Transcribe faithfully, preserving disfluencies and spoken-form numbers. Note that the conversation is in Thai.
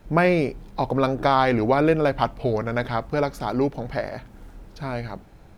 ไม่ออกกำลังกายหรือว่าเล่นอะไรผัดโผนนะครับเพื่อรักษารูปของแผลใช่ครับ